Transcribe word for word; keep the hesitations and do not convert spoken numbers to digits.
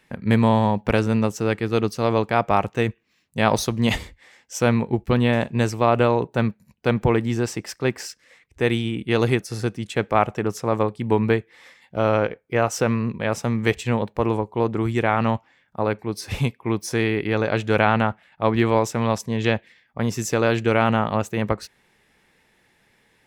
mimo prezentace, tak je to docela velká party. Já osobně jsem úplně nezvládal temp, tempo lidí ze Six Clicks, který jeli, co se týče party, docela velký bomby. Já jsem, já jsem většinou odpadl okolo druhý ráno, ale kluci, kluci jeli až do rána a obdivoval jsem vlastně, že oni sice jeli až do rána, ale stejně pak